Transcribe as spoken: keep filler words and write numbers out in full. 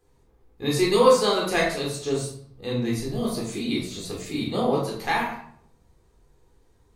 And they say, no, it's not a tax, it's just, and they say, no, it's a fee, it's just a fee. No, it's a tax.